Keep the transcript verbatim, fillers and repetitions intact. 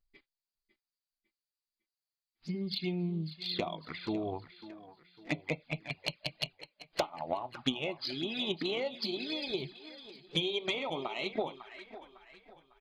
金星笑着说：“嘿嘿嘿嘿嘿，大王别急，别急，你没有来过。